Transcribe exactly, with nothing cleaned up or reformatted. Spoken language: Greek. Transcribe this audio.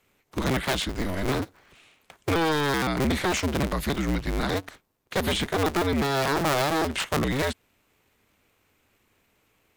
που είχαν χάσει δύο ένα, να μην χάσουν την επαφή τους με την ΑΕΚ και φυσικά να πάνε με ένα αέρα ψυχολογίας